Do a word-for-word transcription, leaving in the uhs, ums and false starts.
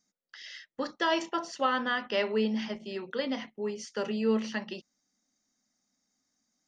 Bwdhaeth Botswana gewyn heddiw glyn ebwy storïwr Llangeitho.